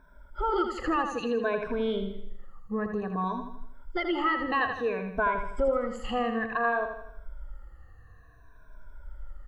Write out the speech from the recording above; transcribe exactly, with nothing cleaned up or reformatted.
Who looks cross at you, my queen? Roared the Amal. Let me have him out here, and by Thor's hammer I'll...